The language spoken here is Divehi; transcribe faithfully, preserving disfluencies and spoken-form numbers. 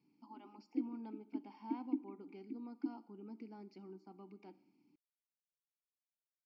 އަހުރެ މުސްލިމުންނަށް މިފަދަ ހައިވަ ބޮޑު ގެއްލުމަކާ ކުރިމަތިލާން ޖެހުނު ސަބަބުތައް